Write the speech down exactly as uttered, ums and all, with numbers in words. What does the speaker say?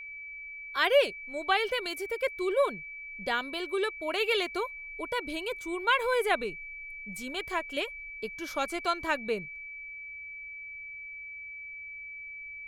আরে, মোবাইলটা মেঝে থেকে তুলুন। ডাম্বেলগুলো পড়ে গেলে তো ওটা ভেঙে চুরমার হয়ে যাবে। জিমে থাকলে একটু সচেতন থাকবেন।